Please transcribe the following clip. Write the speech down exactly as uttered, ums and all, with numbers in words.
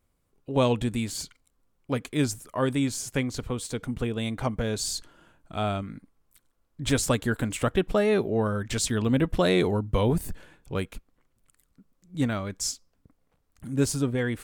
well, do these, like, is are these things supposed to completely encompass um, just like your constructed play or just your limited play or both? Like, you know, it's, this is a very